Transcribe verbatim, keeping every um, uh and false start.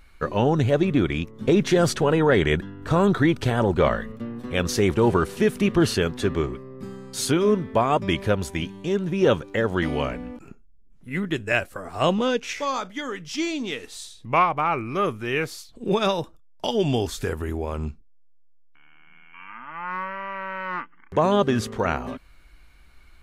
Their own heavy-duty, H S twenty rated concrete cattle guard, and saved over fifty percent to boot. Soon, Bob becomes the envy of everyone. You did that for how much? Bob, you're a genius. Bob, I love this. Well, almost everyone. Bob is proud.